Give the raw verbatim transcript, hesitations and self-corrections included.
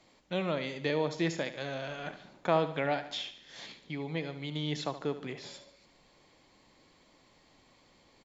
no no no there was this like a car garage you make a mini soccer place